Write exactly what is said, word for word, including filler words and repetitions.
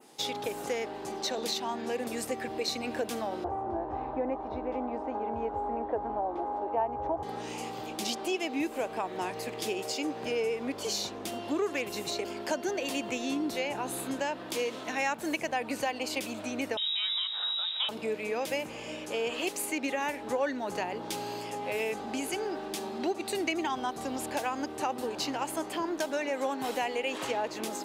Şirkette çalışanların yüzde kırk beşinin kadın olmasını, yöneticilerin yüzde yirmi yedisinin kadın olması, yani çok ciddi ve büyük rakamlar Türkiye için. E, müthiş, gurur verici bir şey. Kadın eli deyince aslında e, hayatın ne kadar güzelleşebildiğini de görüyor ve e, hepsi birer rol model. E, bizim bu bütün demin anlattığımız karanlık tablo için aslında tam da böyle rol modellere ihtiyacımız var.